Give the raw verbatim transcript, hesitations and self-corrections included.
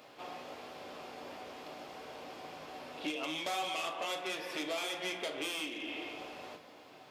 कि अम्बा माता के सिवाय भी कभी